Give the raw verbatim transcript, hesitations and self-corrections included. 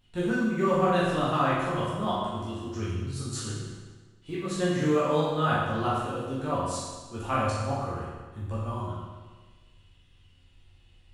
To whom your Harnethla High cometh not with little dreams and sleep, he must endure all night the laughter of the gods with highest mockery in Pegana.